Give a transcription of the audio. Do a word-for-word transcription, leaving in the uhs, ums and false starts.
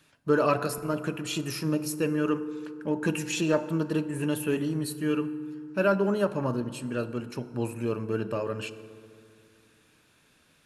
Böyle arkasından kötü bir şey düşünmek istemiyorum. O kötü bir şey yaptığımda direkt yüzüne söyleyeyim istiyorum. Herhalde onu yapamadığım için biraz böyle çok bozuluyorum böyle davranış.